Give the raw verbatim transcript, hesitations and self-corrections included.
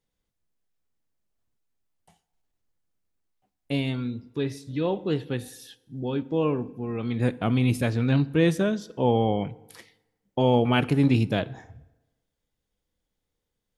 Em, pues yo pues, pues voy por, por admini- administración de empresas o, o marketing digital.